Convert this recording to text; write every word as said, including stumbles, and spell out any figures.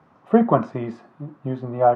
frequencies using the